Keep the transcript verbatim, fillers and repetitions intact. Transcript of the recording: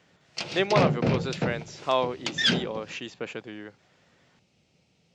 Name one of your closest friends how is he or she special to you